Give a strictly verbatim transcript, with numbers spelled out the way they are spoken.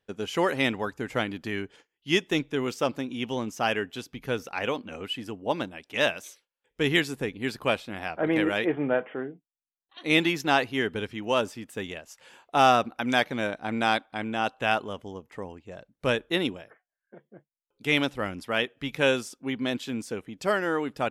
the shorthand work they're trying to do, you'd think there was something evil inside her just because, I don't know, she's a woman, I guess. But here's the thing. Here's a question I have. I mean, okay, right? Isn't that true? Andy's not here, but if he was, he'd say yes. Um, I'm not gonna. I'm not. I'm not that level of troll yet. But anyway, Game of Thrones, right? Because we've mentioned Sophie Turner, we've talked